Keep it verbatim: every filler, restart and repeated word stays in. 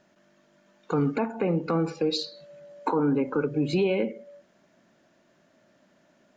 Contacta entonces con Le Corbusier